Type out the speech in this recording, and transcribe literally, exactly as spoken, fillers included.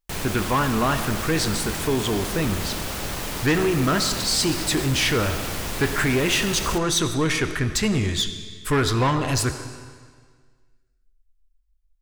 the divine life and presence that fills all things, then we must seek to ensure that creation's chorus of worship continues for as long as the